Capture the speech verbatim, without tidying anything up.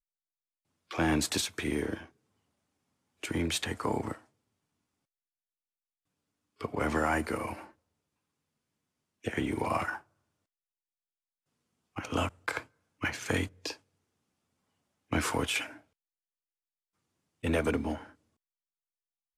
Plans disappear. Dreams take over. But wherever I go, there you are. My luck, my fate, my fortune. Inevitable.